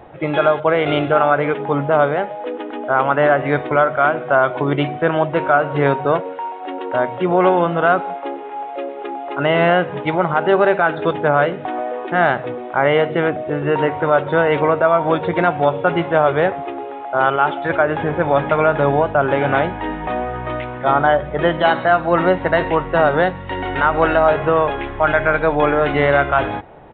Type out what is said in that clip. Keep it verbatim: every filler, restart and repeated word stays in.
তিনতলার উপরে এই নিনটন আমাদেরকে খুলতে হবে। আমাদের আজকে খোলার কাজ, তা খুবই রিস্কের মধ্যে কাজ যেহেতু, তা কী বলবো বন্ধুরা, মানে জীবন হাতে করে কাজ করতে হয়। হ্যাঁ, আর এই হচ্ছে যে দেখতে পাচ্ছ, এগুলোতে আবার বলছে কিনা বস্তা দিতে হবে, লাস্টের কাজের শেষে বস্তাগুলো দেবো, তার লেগে নয়, কারণ এদের যাটা বলবে সেটাই করতে হবে, না বললে হয়তো কন্ট্রাক্টরকে বলবে যে এরা কাজ